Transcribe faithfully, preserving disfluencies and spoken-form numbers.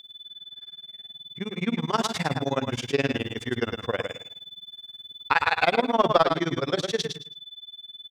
You, you must have more understanding if you're going to pray. I, I don't know about you, but let's just